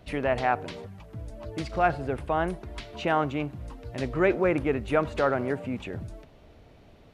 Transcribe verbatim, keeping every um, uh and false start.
sure that happens. These classes are fun, challenging, and a great way to get a jump start on your future.